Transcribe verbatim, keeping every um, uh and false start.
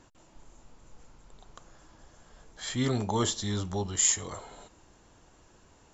фильм гостья из будущего